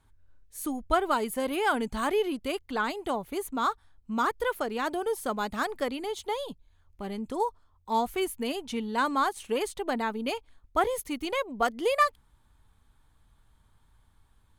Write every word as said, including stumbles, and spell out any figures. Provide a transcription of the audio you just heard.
સુપરવાઇઝરે અણધારી રીતે ક્લાયન્ટ ઓફિસમાં માત્ર ફરિયાદોનું સમાધાન કરીને જ નહીં પરંતુ ઓફિસને જિલ્લામાં શ્રેષ્ઠ બનાવીને પરિસ્થિતિને બદલી નાંખી.